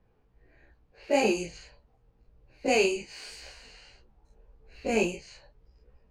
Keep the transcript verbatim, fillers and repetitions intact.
Faith, faith, faith,